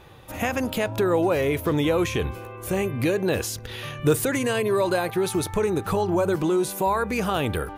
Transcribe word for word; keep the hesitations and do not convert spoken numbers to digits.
Haven't kept her away from the ocean. Thank goodness. The thirty-nine-year-old actress was putting the cold weather blues far behind her